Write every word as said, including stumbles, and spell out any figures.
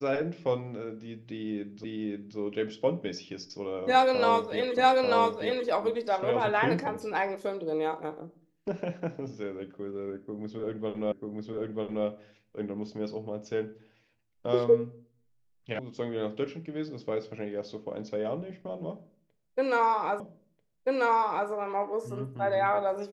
sein von äh, die, die, die so James Bond-mäßig ist, oder? Ja, genau, so ähnlich, ja, genau, so ähnlich auch wirklich darüber. Alleine kannst du einen eigenen Film drehen, ja. ja. Sehr, sehr cool, sehr, sehr cool. Muss mir irgendwann mal, muss mir irgendwann mal, irgendwann musst du mir das auch mal erzählen. Ähm, ja, sozusagen wieder nach Deutschland gewesen. Das war jetzt wahrscheinlich erst so vor ein, zwei Jahren, nehme ich mal an, war? Genau, also, genau, also im August sind es drei Jahre, dass ich